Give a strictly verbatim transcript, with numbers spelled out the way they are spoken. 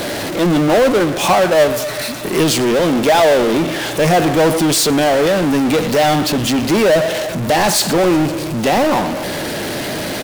In the northern part of Israel, in Galilee, they had to go through Samaria and then get down to Judea. That's going down.